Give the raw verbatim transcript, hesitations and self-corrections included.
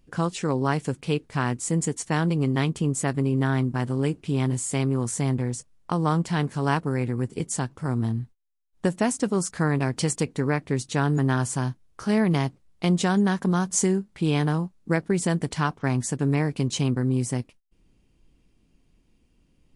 cultural life of Cape Cod since its founding in nineteen seventy-nine by the late pianist Samuel Sanders, a longtime collaborator with Itzhak Perlman. The festival's current artistic directors John Manassa, clarinet, and John Nakamatsu, piano, represent the top ranks of American chamber music.